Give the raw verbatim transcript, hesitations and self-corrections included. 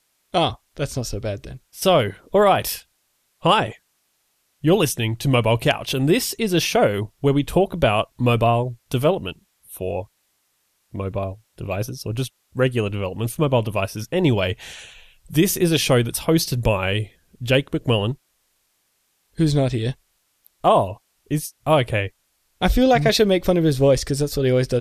Oh, that's not so bad then. So, all right. Hi. You're listening to Mobile Couch, and this is a show where we talk about mobile development for mobile devices, or just regular development for mobile devices. Anyway, this is a show that's hosted by Jake McMullen. Who's not here. Oh, is oh, okay. I feel like I should make fun of his voice because that's what he always does.